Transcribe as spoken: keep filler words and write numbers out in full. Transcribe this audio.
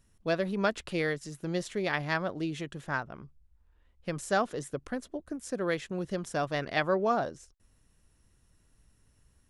Whether he much cares is the mystery I haven't leisure to fathom. Himself is the principal consideration with himself, and ever was.